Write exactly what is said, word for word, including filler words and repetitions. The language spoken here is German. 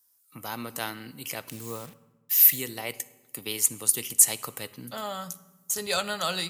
waren wir dann, ich glaube, nur vier Leute gewesen, was wirklich Zeit gehabt hätten. Ah, sind die anderen alle